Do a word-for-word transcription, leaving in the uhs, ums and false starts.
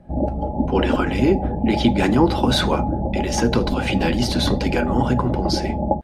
Pour les relais, l'équipe gagnante reçoit et les sept autres finalistes sont également récompensés.